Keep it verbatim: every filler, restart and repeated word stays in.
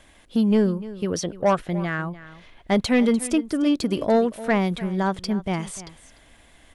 He knew he was an orphan now, and turned instinctively to the old friend who loved him best.